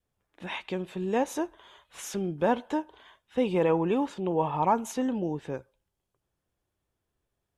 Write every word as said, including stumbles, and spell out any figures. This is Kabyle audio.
Teḥkem fell-as tsembert tagrawliwt n Wehran s lmut.